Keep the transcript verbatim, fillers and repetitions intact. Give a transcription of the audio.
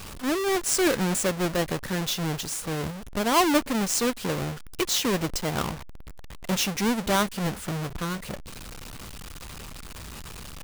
"I'm not certain," said Rebecca conscientiously, "but I'll look in the circular. It's sure to tell." And she drew the document from her pocket.